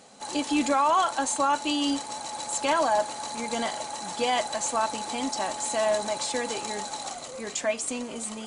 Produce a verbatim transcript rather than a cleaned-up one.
If you draw a sloppy scallop, you're going to get a sloppy pin tuck, so make sure that your, your tracing is neat.